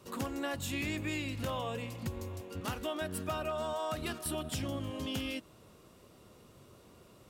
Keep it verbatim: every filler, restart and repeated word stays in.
کن نجیبی داری مردمت برای تو جون می